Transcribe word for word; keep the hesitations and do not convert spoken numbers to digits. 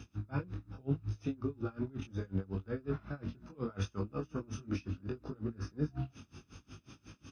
Ben Cold Single Language üzerine buradaydım. Belki pro versiyonlar sorunsuz bir şekilde kurabilirsiniz.